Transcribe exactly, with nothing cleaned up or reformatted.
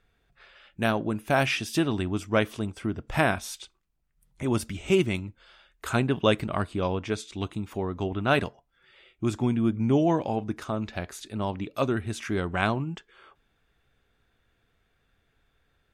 Now, when fascist Italy was rifling through the past, it was behaving kind of like an archaeologist looking for a golden idol. It was going to ignore all of the context and all of the other history around,